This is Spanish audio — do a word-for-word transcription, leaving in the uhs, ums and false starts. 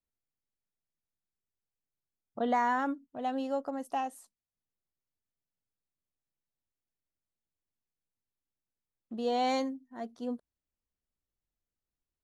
Hola, hola amigo, ¿cómo estás? Bien, aquí un...